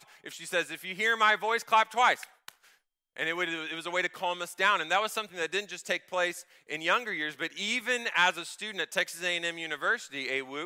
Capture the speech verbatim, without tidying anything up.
If she says, if you hear my voice, clap twice. And it, would, it was a way to calm us down. And that was something that didn't just take place in younger years, but even as a student at Texas A and M University, a whoop